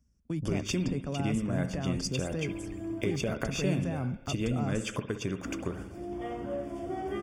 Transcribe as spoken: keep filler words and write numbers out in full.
buli kimu kiri enyuma ya kigenzi kyakyo. Ekyakashenda kiri enyuma y'ekikopo ekiri kutukula.